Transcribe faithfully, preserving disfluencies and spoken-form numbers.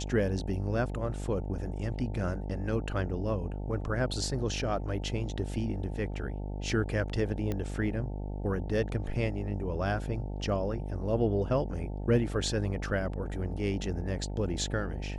Dredd is being left on foot with an empty gun and no time to load, when perhaps a single shot might change defeat into victory, sure captivity into freedom, or a dead companion into a laughing, jolly, and lovable helpmate ready for setting a trap or to engage in the next bloody skirmish.